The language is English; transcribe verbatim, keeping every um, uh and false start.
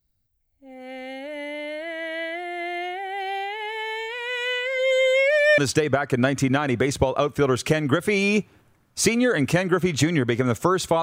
This day back in nineteen ninety, baseball outfielders Ken Griffey Senior and Ken Griffey Junior became the first father